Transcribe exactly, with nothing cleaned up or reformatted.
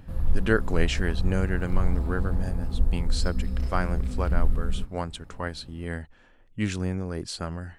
The Dirt Glacier is noted among the rivermen as being subject to violent flood outbursts once or twice a year, usually in the late summer.